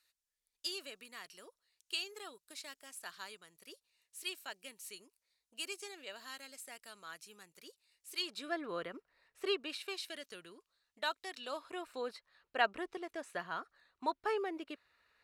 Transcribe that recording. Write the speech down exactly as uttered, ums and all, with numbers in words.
ఈ వెబినార్లో కేంద్ర ఉక్కు శాఖ సహాయ మంత్రి శ్రీ ఫగ్గన్ సింగ్, గిరిజన వ్యవహారాల శాఖ మాజీ మంత్రి శ్రీ జువల్ ఓరం, శ్రీ బిశ్వేశ్వర తుడు, డాక్టర్ లోర్హో ఫోజ్ ప్రభృతులతో సహా ముప్పై మందికి